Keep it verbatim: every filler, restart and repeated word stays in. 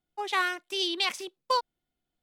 Trop gentil, merci beaucoup.